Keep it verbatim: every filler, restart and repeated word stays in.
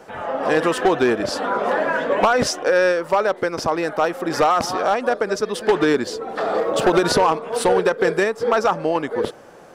entre os poderes. Mas é, vale a pena salientar e frisar-se a independência dos poderes. Os poderes são, são independentes, mas harmônicos.